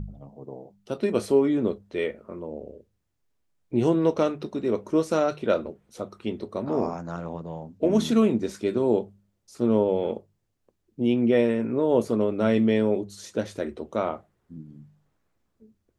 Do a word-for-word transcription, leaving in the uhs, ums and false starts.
なるほど。例えばそういうのって、あの、日本の監督では黒澤明の作品とかもああ、なるほど。う面ん。白いんですけど、その人間のその内面を映し出したりとか、うん。